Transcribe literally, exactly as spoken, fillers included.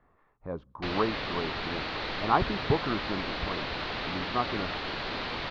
has great, great hands. And I think Booker is going to be playing. I mean, he's not going to